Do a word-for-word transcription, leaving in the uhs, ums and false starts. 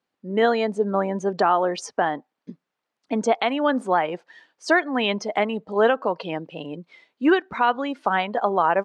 millions and millions of dollars spent into anyone's life, certainly into any political campaign, you would probably find a lot of